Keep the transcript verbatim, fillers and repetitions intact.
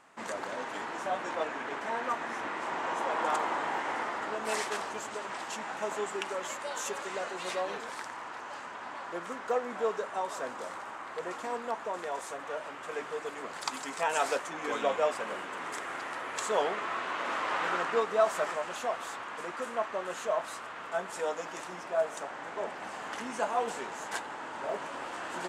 Just let them cheap puzzles where you got to shift the levels around. They've got to rebuild the L center, but they can't knock down the L center until they build a new one. You can't have that two years old L center. So they're going to build the L center on the shops, but they couldn't knock down the shops until they give these guys something to go. These are houses, right? So